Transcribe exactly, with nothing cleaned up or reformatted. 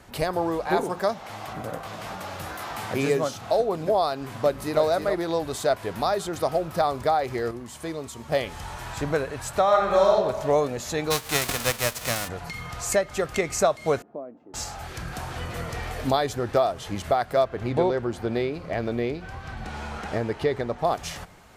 Cameroon, Africa. He is oh and one, but you know that may be a little deceptive. Miser's the hometown guy here who's feeling some pain. See, but it started all with throwing a single kick and that gets countered. Set your kicks up with punches. Meisner does. He's back up and he Boop. delivers the knee and the knee and the kick and the punch.